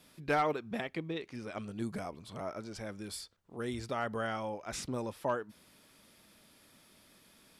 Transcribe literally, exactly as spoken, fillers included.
dialed it back a bit because like, I'm the new Goblin, so I, I just have this raised eyebrow. I smell a fart.